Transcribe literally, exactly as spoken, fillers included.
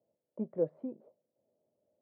Diglossi